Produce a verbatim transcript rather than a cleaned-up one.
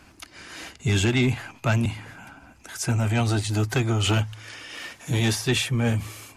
Jeżeli pani chce nawiązać do tego, że jesteśmy